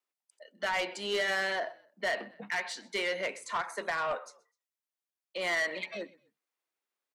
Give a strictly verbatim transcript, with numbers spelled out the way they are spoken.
the idea that actually David Hicks talks about in his